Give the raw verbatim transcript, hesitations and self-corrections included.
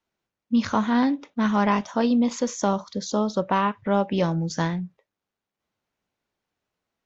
می‌خواهند مهارت‌هایی مثل ساخت و ساز و برق را بیاموزند.